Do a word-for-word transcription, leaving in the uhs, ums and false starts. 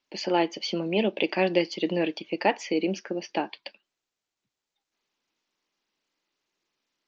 посылается всему миру при каждой очередной ратификации Римского статута.